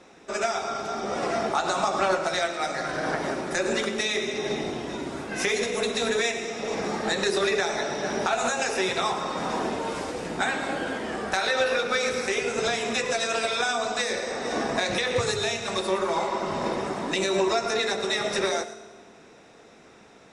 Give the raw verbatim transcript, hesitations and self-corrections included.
அந்த அம்மா பின்னால் தலையாடுறாங்க. தெரிஞ்சுக்கிட்டு செய்து முடித்து விடுவேன் என்று சொல்லிட்டாங்க. அதுதாங்க செய்யணும். தலைவர்கள் போய் செய்யறதுல இந்திய தலைவர்கள்லாம் வந்து கேட்பதில்லை நம்ம சொல்றோம். நீங்க உங்களுக்கு தான் தெரியும், நான் துணை அமைச்சர்